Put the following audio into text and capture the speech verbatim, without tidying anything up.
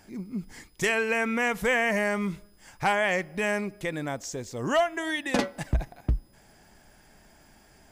Tell them F M. All right then, Kenny Not says so. Run the rhythm.